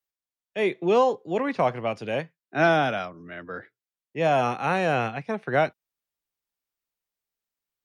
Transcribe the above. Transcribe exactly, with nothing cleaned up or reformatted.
Hey, Will, what are we talking about today? I don't remember. Yeah, I uh, I kind of forgot.